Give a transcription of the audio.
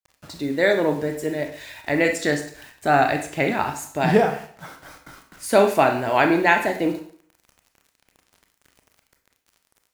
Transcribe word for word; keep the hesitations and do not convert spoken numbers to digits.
to do their little bits in it, and it's just it's, uh, it's chaos, but yeah. So fun though. I mean, that's I think